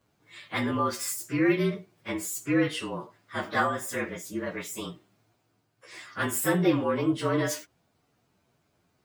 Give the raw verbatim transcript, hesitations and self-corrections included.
and the most spirited and spiritual Havdalah service you've ever seen. On Sunday morning, join us